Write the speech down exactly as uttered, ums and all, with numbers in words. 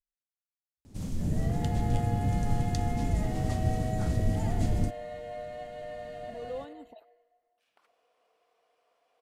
Bologna.